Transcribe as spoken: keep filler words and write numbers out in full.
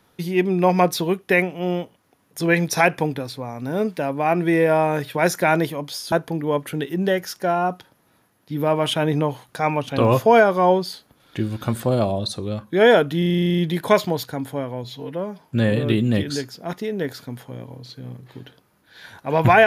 ich eben nochmal zurückdenken, zu welchem Zeitpunkt das war. Ne? Da waren wir ja, ich weiß gar nicht, ob es Zeitpunkt überhaupt schon eine Index gab. Die war wahrscheinlich noch, kam wahrscheinlich noch vorher raus. Die kam vorher raus sogar. Ja, ja, die, die Cosmos kam vorher raus, oder? Nee, oder die Index. die Index. Ach, die Index kam vorher raus, ja, gut. Aber war ja